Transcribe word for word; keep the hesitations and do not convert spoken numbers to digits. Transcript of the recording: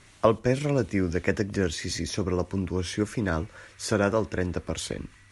El pes relatiu d'aquest exercici sobre la puntuació final serà del trenta per cent.